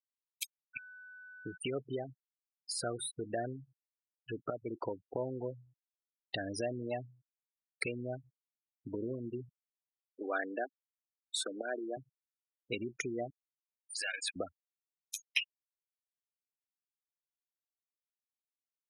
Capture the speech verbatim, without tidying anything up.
Ethiopia, South Sudan, Republic of Congo, Tanzania, Kenya, Burundi, Rwanda, Somalia, Eritrea, Zanzibar.